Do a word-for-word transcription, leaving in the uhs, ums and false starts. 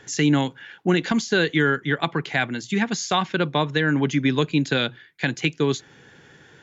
So, you know, when it comes to your your upper cabinets, do you have a soffit above there, and would you be looking to kind of take those